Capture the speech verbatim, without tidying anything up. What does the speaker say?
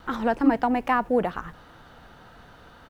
อ้าวแล้วทำไมต้องไม่กล้าพูดอะคะ